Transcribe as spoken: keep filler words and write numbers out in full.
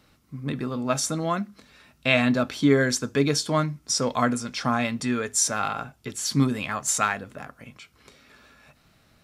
maybe a little less than one. And up here is the biggest one, so R doesn't try and do its, uh, its smoothing outside of that range.